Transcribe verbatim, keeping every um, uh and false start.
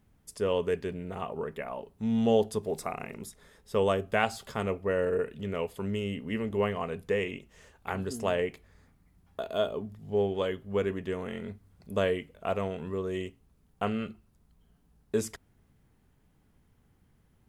still, they did not work out multiple times. So, like, that's kind of where, you know, for me, even going on a date, I'm just mm-hmm. like, uh, well, like, what are we doing? Like, I don't really, I'm, it's